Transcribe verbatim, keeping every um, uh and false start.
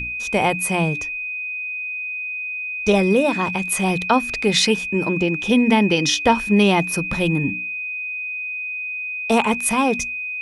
Geschichte erzählt. Der Lehrer erzählt oft Geschichten, um den Kindern den Stoff näher zu bringen. Er erzählt